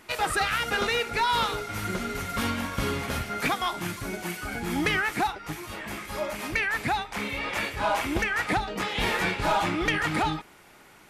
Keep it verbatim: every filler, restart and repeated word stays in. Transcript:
Say, I believe God. Come on. Miracle. Miracle. Miracle. Miracle. Miracle.